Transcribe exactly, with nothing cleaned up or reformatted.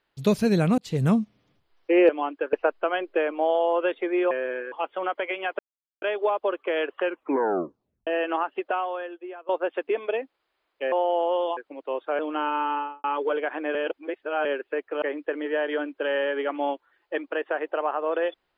doce de la noche, ¿no? Sí, hemos, antes exactamente hemos decidido eh, hacer una pequeña tregua porque el cerco eh, nos ha citado el día dos de septiembre, que es, como todos saben, una huelga general del cerco, que es intermediario entre, digamos, empresas y trabajadores,